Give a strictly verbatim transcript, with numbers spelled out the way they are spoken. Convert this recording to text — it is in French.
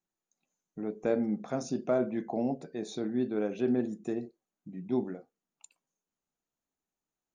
Le thème principal du conte est celui de la gémellité, du double.